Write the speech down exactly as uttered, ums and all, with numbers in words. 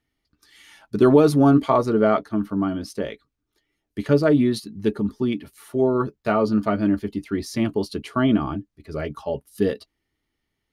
But there was one positive outcome from my mistake. Because I used the complete four thousand five hundred fifty-three samples to train on, because I called fit